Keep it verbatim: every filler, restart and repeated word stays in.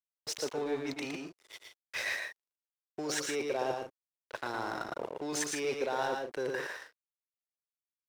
पुस्तकों में भी थी। उसकी एक रात, हाँ उसकी एक रात